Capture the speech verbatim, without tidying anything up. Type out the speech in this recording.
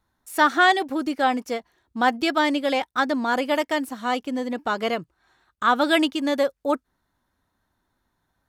സഹാനുഭൂതി കാണിച്ച് മദ്യപാനികളെ അത് മറികടക്കാൻ സഹായിക്കുന്നതിനു പകരം അവഗണിക്കുന്നത് ഒട്ടും